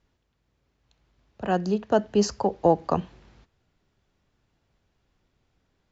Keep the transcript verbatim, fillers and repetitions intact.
продлить подписку окко